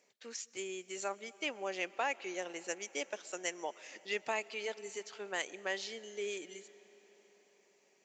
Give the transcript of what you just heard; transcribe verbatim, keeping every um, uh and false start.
Tous des des invités. Moi, j'aime pas accueillir les invités personnellement. J'aime pas accueillir les êtres humains. Imagine les les